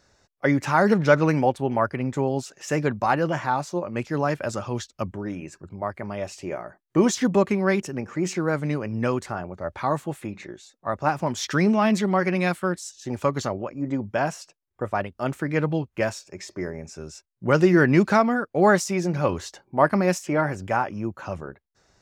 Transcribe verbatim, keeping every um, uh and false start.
Are you tired of juggling multiple marketing tools? Say goodbye to the hassle and make your life as a host a breeze with MarketMySTR. Boost your booking rates and increase your revenue in no time with our powerful features. Our platform streamlines your marketing efforts so you can focus on what you do best, providing unforgettable guest experiences. Whether you're a newcomer or a seasoned host, MarketMySTR has got you covered.